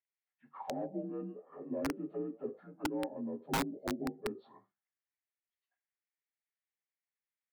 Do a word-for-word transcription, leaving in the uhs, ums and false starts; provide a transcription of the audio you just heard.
Die Grabungen leitete der Tübinger Anatom Robert Wetzel.